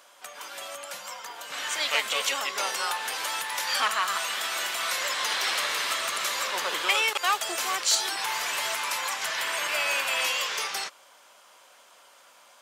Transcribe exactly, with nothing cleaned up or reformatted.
所以感觉就很热闹。哈哈哈。哎，我要苦瓜吃。